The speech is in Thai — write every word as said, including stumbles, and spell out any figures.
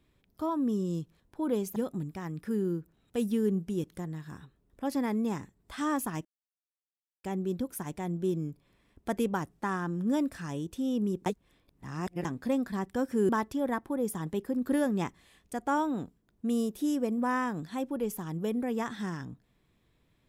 ก็มีผู้โดยสารเยอะเหมือนกันคือไปยืนเบียดกันนะคะเพราะฉะนั้นเนี่ยถ้าสายการบินทุกสายการบินปฏิบัติตามเงื่อนไขที่มีไปอย่างเคร่งครัดก็คือบัสที่รับผู้โดยสารไปขึ้นเครื่องเนี่ยจะต้องมีที่เว้นว่างให้ผู้โดยสารเว้นระยะห่าง